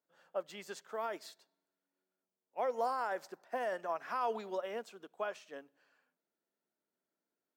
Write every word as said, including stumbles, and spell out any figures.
of Jesus Christ. Our lives depend on how we will answer the question,